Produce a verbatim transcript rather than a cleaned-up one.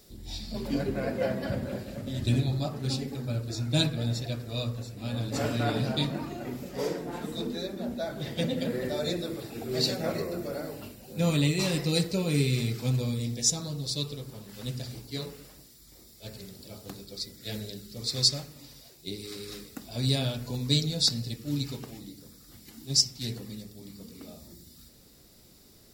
Y tenemos más proyectos para presentar que van a ser aprobados esta semana. La semana de Yo conté una tarde, está abriendo para agua. No, la idea de todo esto, eh, cuando empezamos nosotros con, con esta gestión, la que nos trajo el doctor Cipriano y el doctor Sosa, eh, había convenios entre público y público. No existía el convenio público-privado.